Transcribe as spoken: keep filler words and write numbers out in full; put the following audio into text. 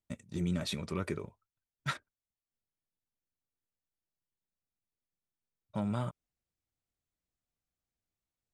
ね、地味な仕事だけど。あ、まあ、